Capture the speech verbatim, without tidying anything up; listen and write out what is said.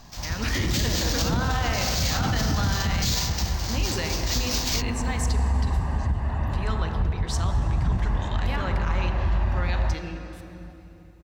Am I? Lie. Out and lie. Amazing. I mean, it, it's nice to, to feel like you can be yourself and be comfortable. I yeah. feel like I, growing up, didn't